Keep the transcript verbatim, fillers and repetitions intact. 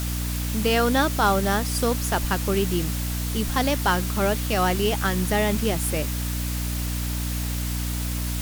দেওনা পাওনা চব চাফা কৰি দিম ইফালে পাকঘৰত শেৱালিয়ে আঞ্জা ৰান্ধি আছে